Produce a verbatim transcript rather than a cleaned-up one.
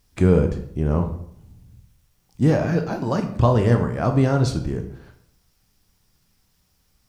good, you know? Yeah, I, I like polyamory. I'll be honest with you.